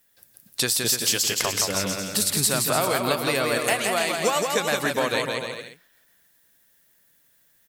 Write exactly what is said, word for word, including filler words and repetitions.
Just, just, just, just, just a concern. concern. Just a concern for Owen, lovely Owen. Anyway, welcome everybody.